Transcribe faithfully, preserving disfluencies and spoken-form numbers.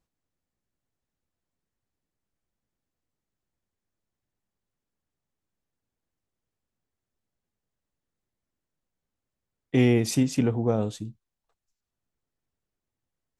Eh, sí, sí lo he jugado, sí.